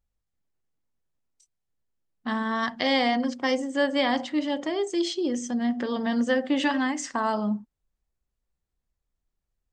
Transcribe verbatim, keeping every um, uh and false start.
Ah, é, nos países asiáticos já até existe isso, né? Pelo menos é o que os jornais falam.